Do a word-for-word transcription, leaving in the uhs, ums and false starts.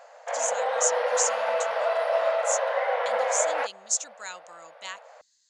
desirous of proceeding to work at once, and of sending Mister Browborough back